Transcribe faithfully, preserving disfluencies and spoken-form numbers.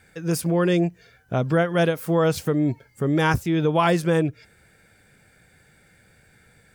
this morning. Uh, Brett read it for us from, from Matthew. The wise men